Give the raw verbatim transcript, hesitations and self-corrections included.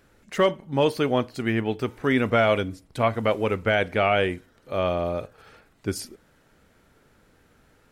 Trump mostly wants to be able to preen about and talk about what a bad guy uh, this